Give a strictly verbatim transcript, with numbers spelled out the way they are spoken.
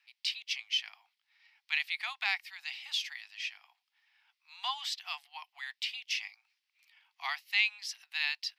a teaching show. But if you go back through the history of the show, most of what we're teaching are things that